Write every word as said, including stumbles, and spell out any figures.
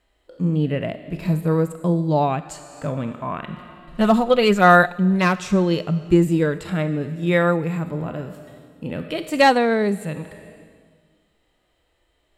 needed it because there was a lot going on. Now, the holidays are naturally a busier time of year. We have a lot of, you know, get-togethers and